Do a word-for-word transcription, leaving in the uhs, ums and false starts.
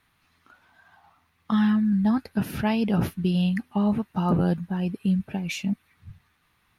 I am not afraid of being overpowered by the impression.